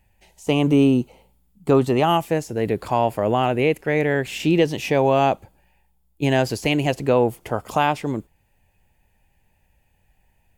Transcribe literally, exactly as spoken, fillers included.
Sandy goes to the office, so they do a call for Alana, the eighth grader. She doesn't show up, you know, so Sandy has to go to her classroom and